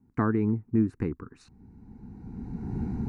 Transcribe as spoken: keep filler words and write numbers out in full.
Starting newspapers.